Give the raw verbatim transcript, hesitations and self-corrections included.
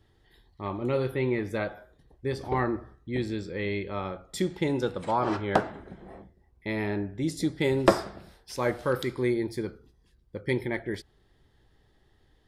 Um, another thing is that this arm uses a uh, two pins at the bottom here, and these two pins slide perfectly into the, the pin connectors.